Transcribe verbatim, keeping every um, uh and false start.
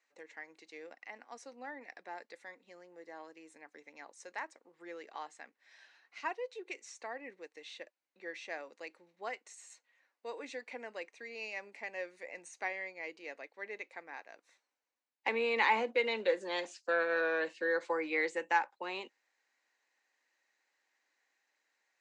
they're trying to do, and also learn about different healing modalities and everything else. So that's really awesome. How did you get started with this sh- your show? Like, what's what was your kind of like three a.m. kind of inspiring idea? Like, where did it come out of? I mean, I had been in business for three or four years at that point.